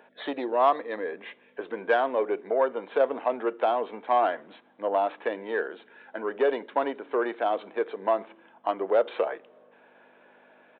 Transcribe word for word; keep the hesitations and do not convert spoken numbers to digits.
C D ROM image has been downloaded more than seven hundred thousand times in the last ten years, and we're getting twenty to thirty thousand hits a month on the website.